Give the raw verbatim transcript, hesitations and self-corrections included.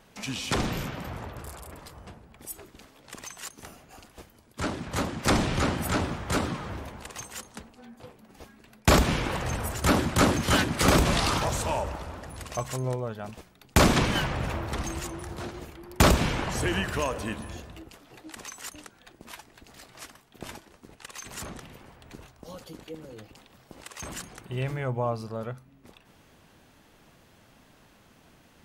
Dziś. Akıllı olacağım. Seri katil. Yemiyor bazıları.